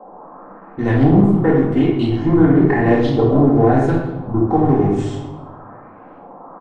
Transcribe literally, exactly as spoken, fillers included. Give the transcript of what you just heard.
La municipalité est jumelée à la ville rouennoise de Combérès.